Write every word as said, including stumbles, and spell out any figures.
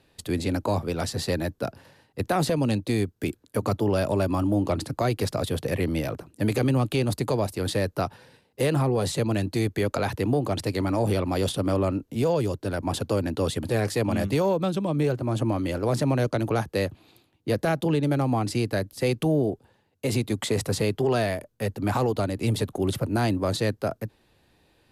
Istyin siinä kahvilassa sen, että tämä on semmoinen tyyppi, joka tulee olemaan mun kanssa kaikista asioista eri mieltä. Ja mikä minua kiinnosti kovasti on se, että en haluaisi semmoinen tyyppi, joka lähtee mun kanssa tekemään ohjelmaa, jossa me ollaan joojouttelemassa toinen toisiaan. Me tehdään semmoinen, mm. että joo, mä oon samaa mieltä, mä oon samaa mieltä. Vaan semmoinen, joka niin kuin lähtee. Ja tämä tuli nimenomaan siitä, että se ei tule esityksestä, se ei tule, että me halutaan, että ihmiset kuulisivat näin, vaan se, että, että